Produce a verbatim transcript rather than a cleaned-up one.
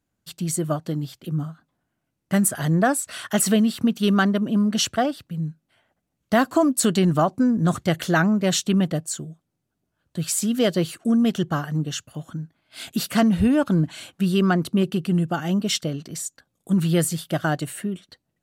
ich diese Worte nicht immer. Ganz anders, als wenn ich mit jemandem im Gespräch bin. Da kommt zu den Worten noch der Klang der Stimme dazu. Durch sie werde ich unmittelbar angesprochen. Ich kann hören, wie jemand mir gegenüber eingestellt ist und wie er sich gerade fühlt.